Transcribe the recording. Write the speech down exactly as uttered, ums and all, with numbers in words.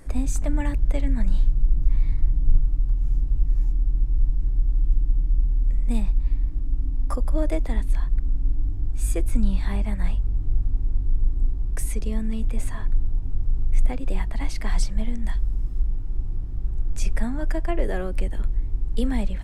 転してもらってるのに。ねえ、ここを出たらさ、施設に入らない？薬を抜いてさ、二人で新しく始めるんだ。時間はかかるだろうけど、今よりは